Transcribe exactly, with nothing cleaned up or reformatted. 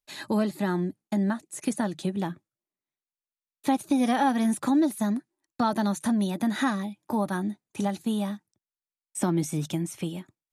och höll fram en matt kristallkula. För att fira överenskommelsen bad han oss ta med den här gåvan till Alfea, sa musikens fe.